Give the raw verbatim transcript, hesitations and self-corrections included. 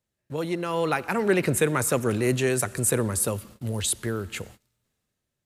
Well, you know, like, I don't really consider myself religious. I consider myself more spiritual.